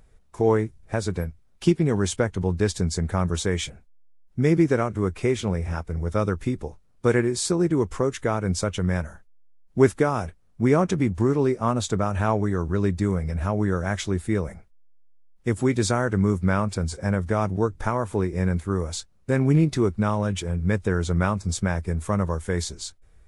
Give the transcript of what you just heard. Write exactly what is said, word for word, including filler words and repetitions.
Coy, hesitant, keeping a respectable distance in conversation. Maybe that ought to occasionally happen with other people, but it is silly to approach God in such a manner. With God, we ought to be brutally honest about how we are really doing and how we are actually feeling. If we desire to move mountains and have God work powerfully in and through us, then we need to acknowledge and admit there is a mountain smack in front of our faces.